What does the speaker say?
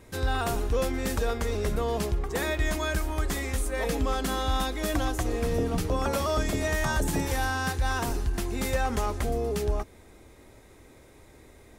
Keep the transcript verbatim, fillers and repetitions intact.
Makuwa